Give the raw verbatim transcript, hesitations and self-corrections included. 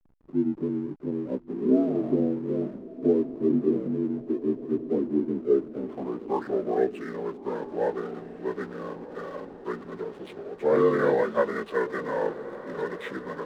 living in and bringing into our physical world. So I, you know, like having a token of, you know, an achievement or